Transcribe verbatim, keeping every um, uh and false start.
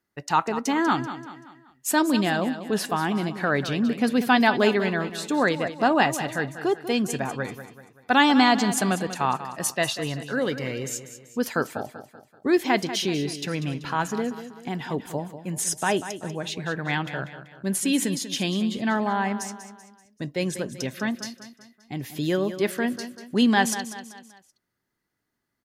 the talk of the town. Some we know was fine and encouraging because we find out later in her story that Boaz had heard good things about Ruth. But I imagine some of the talk, especially in the early days, was hurtful. Ruth had to choose to remain positive and hopeful in spite of what she heard around her. When seasons change in our lives, when things look different and feel different, we must